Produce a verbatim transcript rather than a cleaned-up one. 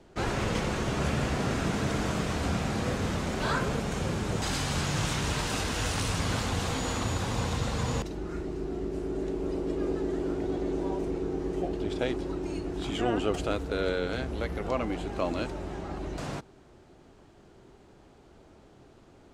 God, het is heet. Als die zon zo staat, uh, hè? Lekker warm is het dan, hè.